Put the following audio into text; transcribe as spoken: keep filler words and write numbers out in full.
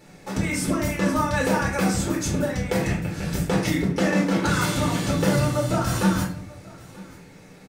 Be swayed as long as I got a switchblade. Keep getting out from the middle of the